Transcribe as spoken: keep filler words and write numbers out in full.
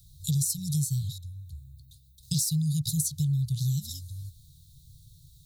Elle est semi-désert. Elle se nourrit principalement de lièvres,